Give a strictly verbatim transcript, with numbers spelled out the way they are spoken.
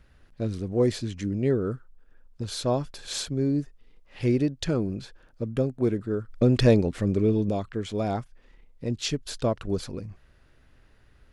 As the voices drew nearer, the soft, smooth, hated tones of Dunk Whitaker untangled from the little doctor's laugh, and Chip stopped whistling.